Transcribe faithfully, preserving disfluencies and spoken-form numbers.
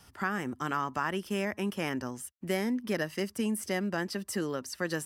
Prime on all body care and candles. Then get a fifteen-stem bunch of tulips for just